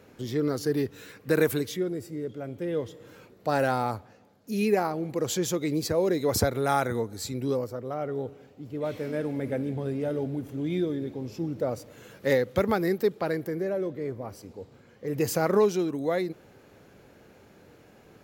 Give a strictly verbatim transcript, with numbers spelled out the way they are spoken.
Hicieron una serie de reflexiones y de planteos para ir a un proceso que inicia ahora y que va a ser largo, que sin duda va a ser largo y que va a tener un mecanismo de diálogo muy fluido y de consultas eh, permanentes para entender algo que es básico. El desarrollo de Uruguay